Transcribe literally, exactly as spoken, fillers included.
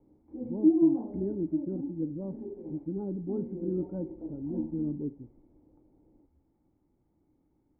Просто члены пятерки держав начинают больше привыкать к совместной работе.